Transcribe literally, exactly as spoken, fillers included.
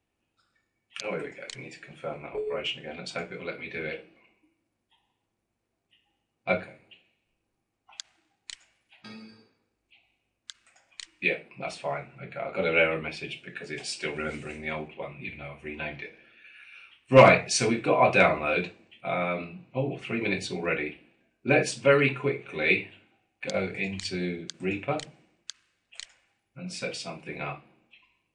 Oh, here we go. We need to confirm that operation again. Let's hope it will let me do it. Okay. Yeah, that's fine. Okay, I got an error message because it's still remembering the old one, even though I've renamed it. Right, so we've got our download. Um, oh, three minutes already. Let's very quickly go into Reaper and set something up.